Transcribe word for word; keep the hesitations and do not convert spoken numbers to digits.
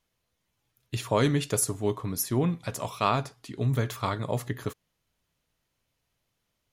Ich freue mich, dass sowohl Kommission als auch Rat die Umweltfragen aufgegriffen haben.